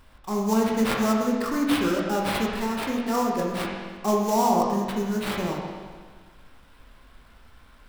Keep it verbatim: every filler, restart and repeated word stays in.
or was this lovely creature of surpassing elegance a law unto herself?